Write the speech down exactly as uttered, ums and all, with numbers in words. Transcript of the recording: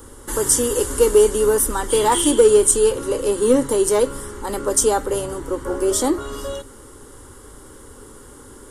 પછી એક કે બે દિવસ માટે રાખી દઈએ છીએ એટલે એ હીલ થઈ જાય અને પછી આપણે એનું પ્રોપોગેશન